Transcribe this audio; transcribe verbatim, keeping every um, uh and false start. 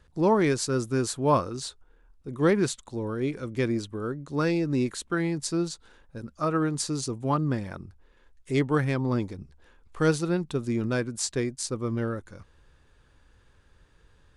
Gloria says this was, "The greatest glory of Gettysburg lay in the experiences and utterances of one man, Abraham Lincoln, President of the United States of America."